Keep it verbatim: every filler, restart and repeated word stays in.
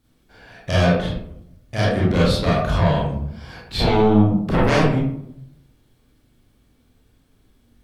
at at your best dot com to provide you